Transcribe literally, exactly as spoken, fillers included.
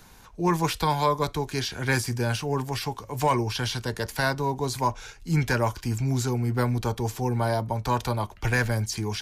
Orvostanhallgatók és rezidens orvosok valós eseteket feldolgozva interaktív múzeumi bemutató formájában tartanak prevenciós